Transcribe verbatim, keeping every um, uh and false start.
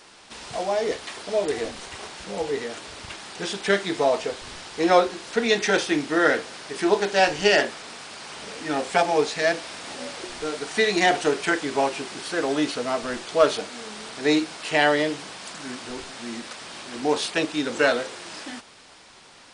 How are you? Come over here. Come over here. This is a turkey vulture. You know, pretty interesting bird. If you look at that head, you know, featherless head, the, the feeding habits of a turkey vulture, to say the least, are not very pleasant. And they eat carrion. The, the, the more stinky, the better.